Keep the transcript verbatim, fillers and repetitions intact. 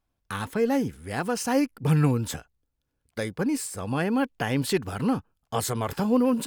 आफैलाई व्यावसायिक भन्नुहुन्छ तैपनि समयमा टाइमसिट भर्न असमर्थ हुनुहुन्छ।